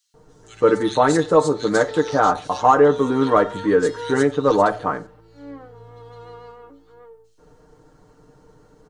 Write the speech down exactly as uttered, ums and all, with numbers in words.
But if you find yourself with some extra cash, a hot air balloon ride could be an experience of a lifetime.